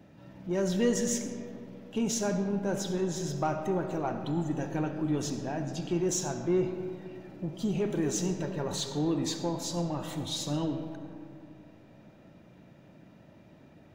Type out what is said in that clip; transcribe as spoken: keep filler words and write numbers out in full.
E às vezes, quem sabe muitas vezes bateu aquela dúvida, aquela curiosidade de querer saber o que representa aquelas cores, qual são a função.